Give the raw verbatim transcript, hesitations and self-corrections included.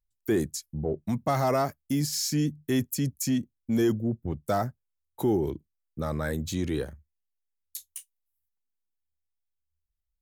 steeti bụ mpaghara isi etiti na-egwupụta coal na Nigeria.